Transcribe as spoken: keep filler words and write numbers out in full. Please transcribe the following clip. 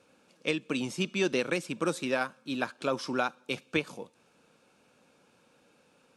el principio de reciprocidad y las cláusulas espejo.